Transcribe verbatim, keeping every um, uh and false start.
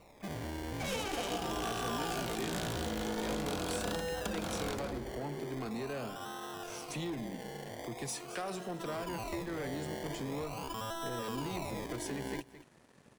De maneira firme, porque se caso contrário aquele organismo continua é, livre para ser infectado.